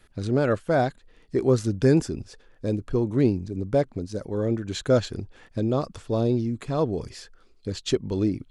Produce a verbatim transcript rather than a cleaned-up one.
As a matter of fact, it was the Densons and the Pilgreens and the Beckmans that were under discussion, and not the Flying U cowboys, as Chip believed.